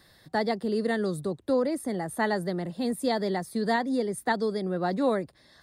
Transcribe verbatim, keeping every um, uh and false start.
Batalla que libran los doctores en las salas de emergencia de la ciudad y el estado de Nueva York